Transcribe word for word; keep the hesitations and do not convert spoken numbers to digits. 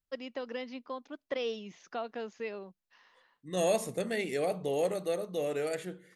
favorito é o Grande Encontro três. Qual que é o seu? Nossa, também. Eu adoro, adoro, adoro. Eu acho.